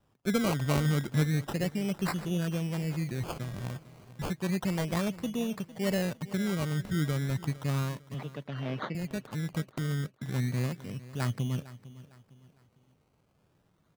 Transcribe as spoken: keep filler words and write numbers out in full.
Igen, az van, hogy, hogy szeretnének, és az én agyam van egy idős szalma. És akkor, hogyha megállapodunk, akkor, akkor nyilván küldöm nekik a, azokat a helyszíneket, amiket én rendelek, és látom a